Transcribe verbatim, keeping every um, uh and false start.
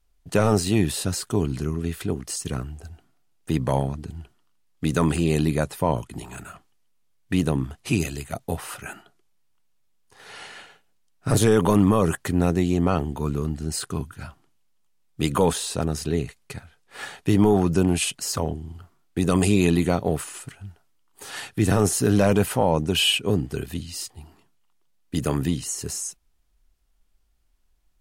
Det är hans ljusa skuldror vid flodstranden, vid baden, vid de heliga tvagningarna, vid de heliga offren. Hans ögon mörknade i mangolundens skugga, vid gossarnas lekar, vid moderns sång, vid de heliga offren, vid hans lärde faders undervisning, vid de vises.